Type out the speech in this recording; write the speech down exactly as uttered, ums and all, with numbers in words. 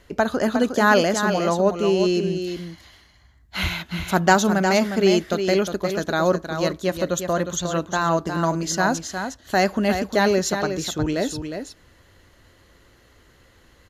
Υπάρχουν, έρχονται και άλλες, ομολογώ ότι... ότι... Φαντάζομαι, Φαντάζομαι μέχρι, μέχρι το τέλος του εικοσιτετράωρου που διαρκεί αυτό το story που σας ρωτάω τη γνώμη σας, θα έχουν έρθει και άλλες απαντησούλες.